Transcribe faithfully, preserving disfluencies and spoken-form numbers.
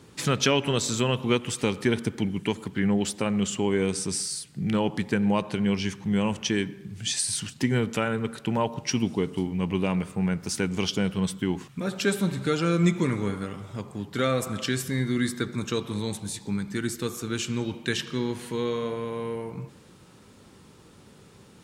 В началото на сезона, когато стартирахте подготовка при много странни условия с неопитен млад треньор Живко Миланов, че ще се стигне до това е като малко чудо, което наблюдаваме в момента след връщането на Стоилов. Аз честно ти кажа, никой не го е верил. Ако трябва да сме честни, дори с теб в началото на сезона сме си коментирали, ситуацията беше много тежка в